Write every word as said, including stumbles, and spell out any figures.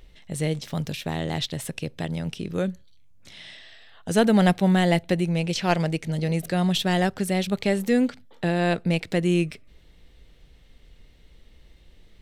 Ez egy fontos vállalás lesz a képernyőn kívül. Az Adom a napom mellett pedig még egy harmadik nagyon izgalmas vállalkozásba kezdünk, mégpedig